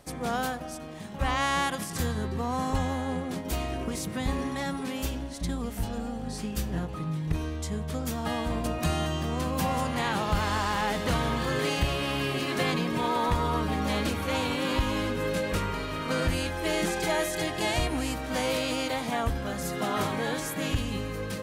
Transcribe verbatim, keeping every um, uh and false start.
Rust rattles to the bone, whispering memories to a floozy up in Tupelo. Oh, now I don't believe anymore in anything. Belief is just a game we play to help us fall asleep.